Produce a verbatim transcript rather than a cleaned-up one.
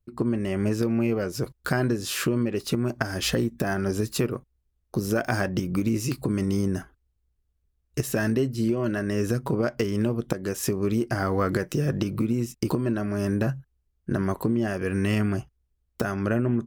ikumi n'emwe ez'omwebazyo kandi zishumire kimwe aha shaaha itaano z'ekiro kuza aha diguri ikumi n'ina. Esande egi yoona neeza kuba eine obutagasi buri ahagati ya diguri ikumi na mwenda na makumi abiri n'emwe. Tambura n'omu